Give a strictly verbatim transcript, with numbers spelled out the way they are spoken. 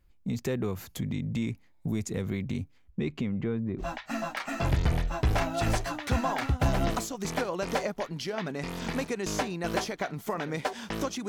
instead of to dey dey wait every day. Make him just dey. Come on, I saw this girl at the airport in Germany, making a scene at the checkout in front of me. Thought she was